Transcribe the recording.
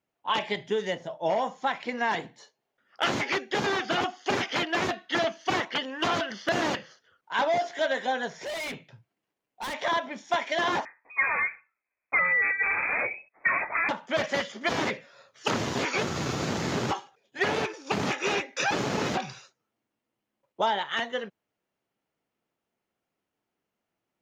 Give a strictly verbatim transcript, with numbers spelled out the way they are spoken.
I could do this all fucking night. I could do this all fucking night, you fucking nonsense! I was gonna go to sleep! I can't be fucking up! British me! Fucking you fucking cunt! Well, I'm gonna